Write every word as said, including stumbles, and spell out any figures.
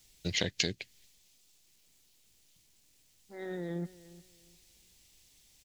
infected. Hmm.